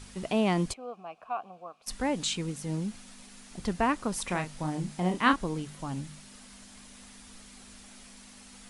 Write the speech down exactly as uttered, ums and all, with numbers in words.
Give Anne two of my cotton warp spreads, she resumed, a tobacco stripe one and an apple leaf one.